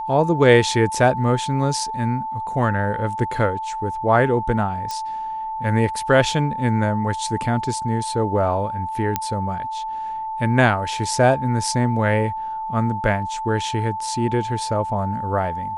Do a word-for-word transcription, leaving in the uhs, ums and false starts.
All the way she had sat motionless in a corner of the coach with wide-open eyes, and the expression in them which the Countess knew so well and feared so much. And now she sat in the same way on the bench where she had seated herself on arriving.